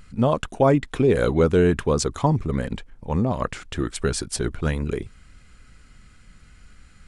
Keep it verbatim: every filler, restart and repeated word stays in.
not quite clear whether it was a compliment or not to express it so plainly.